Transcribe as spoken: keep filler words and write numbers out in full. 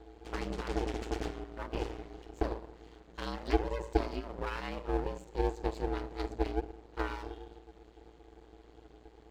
Okay, so uh, let me just tell you why this is special month has been uh,